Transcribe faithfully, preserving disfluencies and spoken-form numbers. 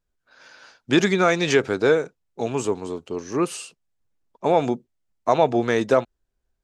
Bir gün aynı cephede omuz omuza dururuz. Ama bu ama bu meydan